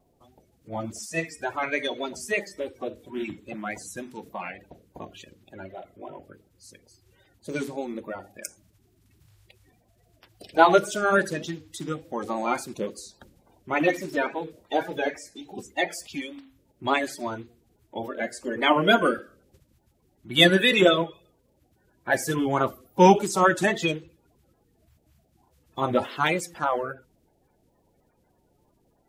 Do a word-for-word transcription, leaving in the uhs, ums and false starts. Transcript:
one sixth. Now, how did I get one sixth? I put three in my simplified function, and I got one over six. So there's a hole in the graph there. Now let's turn our attention to the horizontal asymptotes. My next example, f of x equals x cubed minus one over x squared. Now remember, beginning of the video, I said we want to focus our attention on the highest power